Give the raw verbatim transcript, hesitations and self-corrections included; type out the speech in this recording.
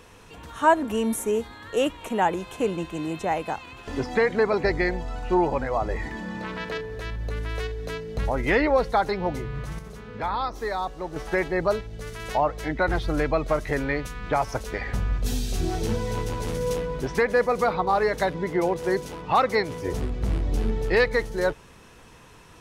हर game से एक खिलाड़ी खेलने के लिए जाएगा। स्टेट लेवल के गेम शुरू होने वाले हैं और यही वो स्टार्टिंग होगी जहां से आप लोग स्टेट लेवल और इंटरनेशनल लेवल पर खेलने जा सकते हैं। स्टेट लेवल पर हमारी एकेडमी की ओर से हर गेम से एक एक प्लेयर